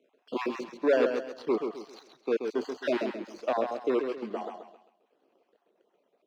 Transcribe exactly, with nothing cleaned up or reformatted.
is red text that sustains our earthly life.